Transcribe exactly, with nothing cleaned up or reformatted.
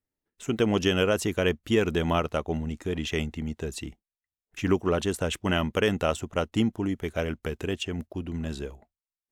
Suntem o generație care pierde arta comunicării și a intimității. Și lucrul acesta își pune amprenta asupra timpului pe care îl petrecem cu Dumnezeu.